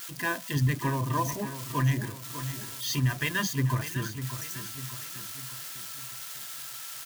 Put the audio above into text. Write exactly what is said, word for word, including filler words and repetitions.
es de color rojo o negro, sin apenas decoración.